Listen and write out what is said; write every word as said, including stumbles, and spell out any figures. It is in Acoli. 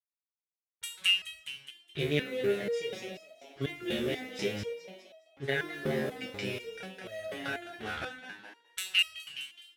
Dano mo tye ka tweyo malo mwaka.